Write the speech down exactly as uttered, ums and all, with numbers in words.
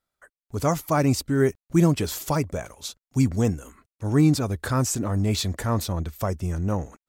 With our fighting spirit, we don't just fight battles, we win them. Marines are the constant our nation counts on to fight the unknown.